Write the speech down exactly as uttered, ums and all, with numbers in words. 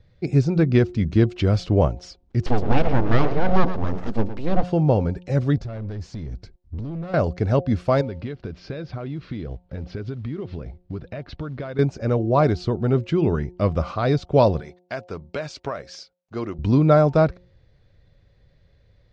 isn't a gift you give just once. It's a way to remind your loved one of a beautiful moment every time they see it. Blue Nile can help you find the gift that says how you feel and says it beautifully, with expert guidance and a wide assortment of jewelry of the highest quality at the best price. Go to Blue Nile dot com.